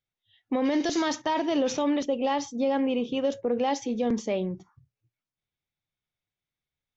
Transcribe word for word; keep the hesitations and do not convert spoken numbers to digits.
Momentos más tarde, los hombres de Glass llegan dirigidos por Glass y John Saint.